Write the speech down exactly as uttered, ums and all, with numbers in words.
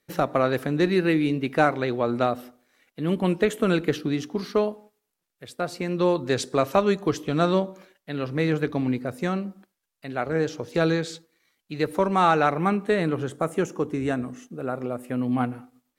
para defender y reivindicar la igualdad, en un contexto en el que su discurso está siendo desplazado y cuestionado en los medios de comunicación, en las redes sociales y de forma alarmante en los espacios cotidianos de la relación humana.